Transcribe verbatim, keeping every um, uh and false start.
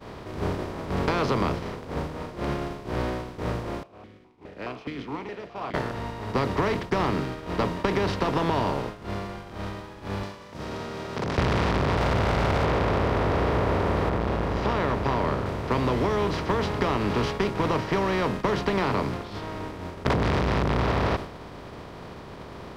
Azimuth. And she's ready to fire. The great gun, the biggest of them all. Firepower from the world's first gun to speak with the fury of bursting atoms.